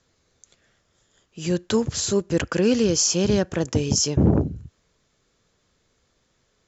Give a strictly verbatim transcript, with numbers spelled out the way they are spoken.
ютуб супер крылья серия про дейзи